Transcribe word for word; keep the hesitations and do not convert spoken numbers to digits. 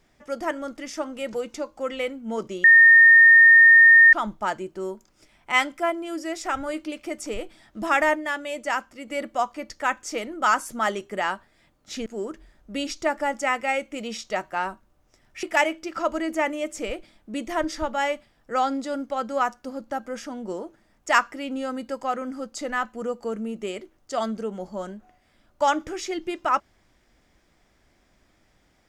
প্রধানমন্ত্রীর সঙ্গে বৈঠক করলেন মোদি। সম্পাদিত অ্যাঙ্কার নিউজের সাময়িক লিখেছে, ভাড়ার নামে যাত্রীদের পকেট কাটছেন বাস মালিকরা। শিবপুর বিশ টাকার জায়গায় তিরিশ টাকা। আরেকটি খবরে জানিয়েছে, বিধানসভায় রঞ্জন পদ আত্মহত্যা প্রসঙ্গ, চাকরি নিয়মিতকরণ হচ্ছে না পুরকর্মীদের। চন্দ্রমোহন। কণ্ঠশিল্পী পাপ